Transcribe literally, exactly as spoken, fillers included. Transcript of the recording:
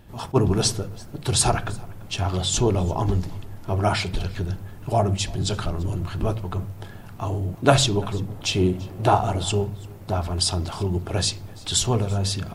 خبر ولسته تر سره کړه چې هغه سوله او امن دی او راشه ترقي ده غواړم چې پنځه کارونه مهم خدمت وکړم او داسې وکړم چې دا ارزو د افغانستان د خلکو پرسي چې سوله راسي